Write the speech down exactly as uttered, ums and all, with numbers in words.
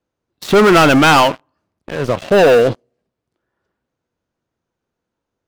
Sermon on the Mount as a whole